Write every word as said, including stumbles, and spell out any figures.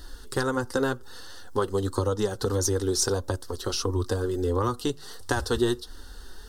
kellemetlenebb, vagy mondjuk a radiátorvezérlő szelepet, vagy hasonlót elvinné valaki. Tehát, hogy egy